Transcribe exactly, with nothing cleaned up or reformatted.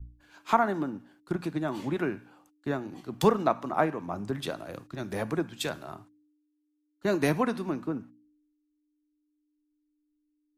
하나님은 그렇게 그냥 우리를 그냥 그 버릇 나쁜 아이로 만들지 않아요. 그냥 내버려 두지 않아. 그냥 내버려 두면 그건